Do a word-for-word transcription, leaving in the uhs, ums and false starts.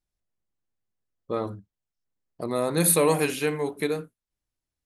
فاهم. انا نفسي اروح الجيم وكده،